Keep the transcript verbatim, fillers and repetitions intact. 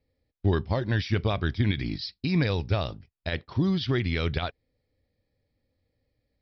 For partnership opportunities, email Doug at cruise radio dot com.